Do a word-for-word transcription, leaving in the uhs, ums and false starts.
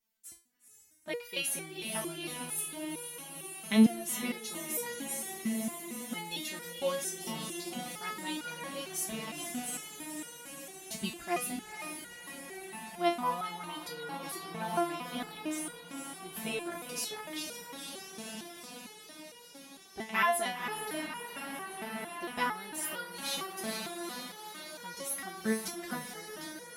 like facing the elements, and in the spiritual sense, when nature forces me to confront my inner experience, to be present, when all I want to do is ignore my feelings in favor of distraction. But as I acted, the balance slowly shifted from discomfort to comfort,